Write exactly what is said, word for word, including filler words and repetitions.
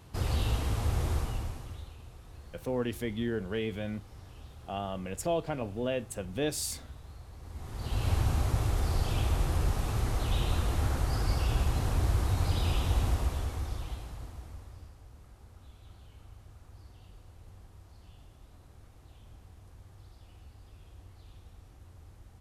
authority figure and Raven. Um, and it's all kind of led to this.